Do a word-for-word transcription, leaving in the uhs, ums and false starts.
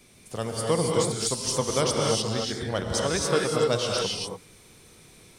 стороны в сторону, то есть, чтобы, чтобы, да, чтобы наши зрители понимали. Посмотреть стоит однозначно, чтобы